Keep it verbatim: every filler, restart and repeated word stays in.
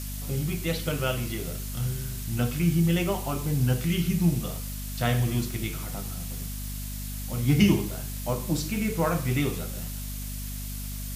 कहीं भी टेस्ट करवा लीजिएगा, नकली ही मिलेगा और मैं नकली ही दूंगा, चाहे मुझे उसके लिए घाटा खाना पड़े। और यही होता है, और उसके लिए प्रोडक्ट डिले हो जाता है।